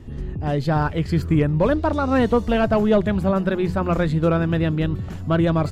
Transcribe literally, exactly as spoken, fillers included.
eh, ja existien. Volem parlar de tot plegat avui al temps de l'entrevista amb la regidora de Medi Ambient, Maria Marçal.